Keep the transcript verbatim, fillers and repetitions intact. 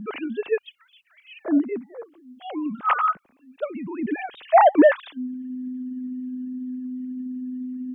because it is frustration. It has long gone. Some people even have sadness.